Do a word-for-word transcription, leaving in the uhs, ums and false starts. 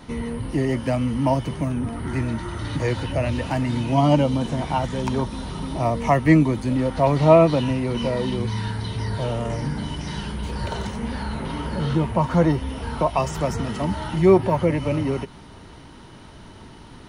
यो एकदम महत्त्वपूर्ण दिन भएको कारणले अनि उहाँ र म चाहिँ आज यो फार्पिङको जुन यो तौठ भन्ने एउटा यो यो पोखरीको आसपासमा छौँ। यो पोखरी पनि एउटा